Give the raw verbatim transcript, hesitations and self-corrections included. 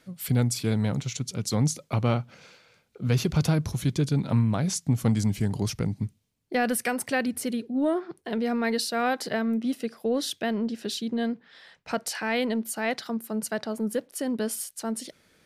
finanziell mehr unterstützt als sonst. Aber welche Partei profitiert denn am meisten von diesen vielen Großspenden? Ja, das ist ganz klar die C D U. Wir haben mal geschaut, wie viel Großspenden die verschiedenen Parteien im Zeitraum von zweitausendsiebzehn bis zwanzig